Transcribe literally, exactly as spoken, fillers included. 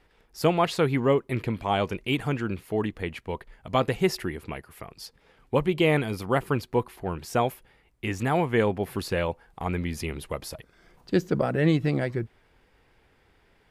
So much so he wrote and compiled an eight hundred forty page book about the history of microphones. What began as a reference book for himself is now available for sale on the museum's website. Just about anything I could